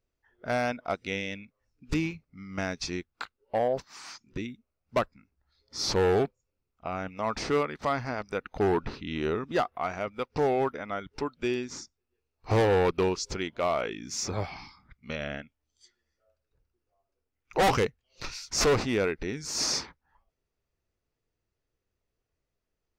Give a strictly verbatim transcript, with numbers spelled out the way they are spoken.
and again the magic of the button. So I'm not sure if I have that code here. Yeah, I have the code, and I'll put this. Oh, those three guys. Oh, man. Okay, so here it is.